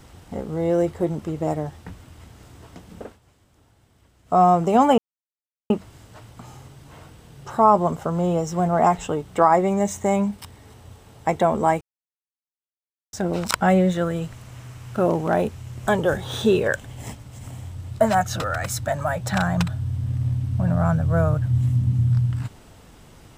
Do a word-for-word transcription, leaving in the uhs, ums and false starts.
It really couldn't be better. Um, the only problem for me is when we're actually driving this thing, I don't like it. So I usually go right under here, and that's where I spend my time when we're on the road.